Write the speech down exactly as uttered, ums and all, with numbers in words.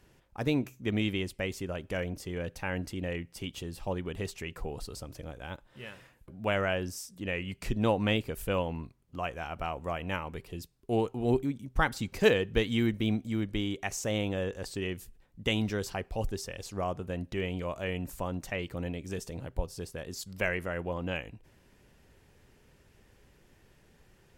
I think the movie is basically like going to a Tarantino teacher's Hollywood history course or something like that. Yeah. Whereas, you know, you could not make a film like that about right now because, or, or perhaps you could, but you would be you would be essaying a, a sort of dangerous hypothesis rather than doing your own fun take on an existing hypothesis that is very, very well known.